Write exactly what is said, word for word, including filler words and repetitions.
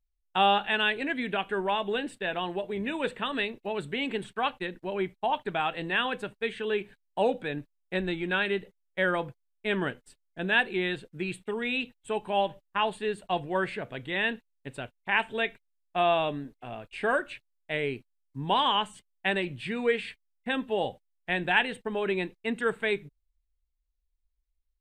Uh, and I interviewed Doctor Rob Lindstedt on what we knew was coming, what was being constructed, what we talked about, and now it's officially open in the United Arab Emirates. And that is these three so-called houses of worship. Again, it's a Catholic um, uh, church, a mosque, and a Jewish temple. And that is promoting an interfaith